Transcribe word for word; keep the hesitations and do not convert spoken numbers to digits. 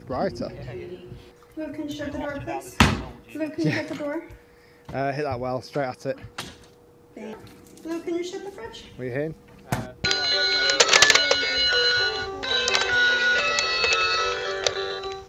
Brighter. Flo, can you shut the door, please? Flo, can you yeah. shut the door? Uh, hit that well, straight at it. Flo, can you shut the fridge? What are you hearing? Uh,